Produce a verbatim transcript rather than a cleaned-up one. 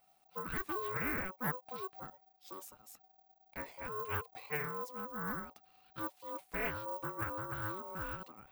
You have a lot of people, she says. A hundred pounds reward if you find the runaway murderer.